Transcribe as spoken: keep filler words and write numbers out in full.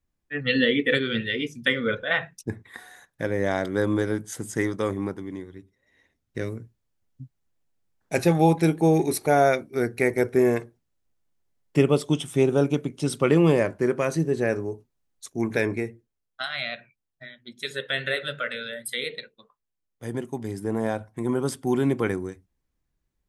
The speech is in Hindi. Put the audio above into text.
मिल जाएगी, तेरे को भी मिल जाएगी, चिंता क्यों करता है। अरे यार मैं मेरे स- सही बताऊं हिम्मत भी नहीं हो रही। क्या हुआ? अच्छा वो तेरे को उसका अ, क्या कहते हैं, तेरे पास कुछ फेयरवेल के पिक्चर्स पड़े हुए हैं यार, तेरे पास ही थे शायद वो, स्कूल टाइम के। हाँ यार, पिक्चर से पेन ड्राइव में पड़े हुए हैं, चाहिए तेरे को? भाई मेरे को भेज देना यार, क्योंकि मेरे पास पूरे नहीं पड़े हुए।